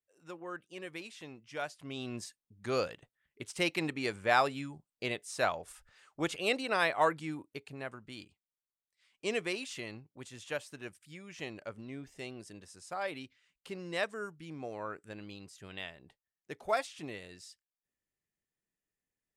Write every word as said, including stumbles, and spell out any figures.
the word innovation just means good. It's taken to be a value in itself, which Andy and I argue it can never be. Innovation, which is just the diffusion of new things into society, can never be more than a means to an end. The question is,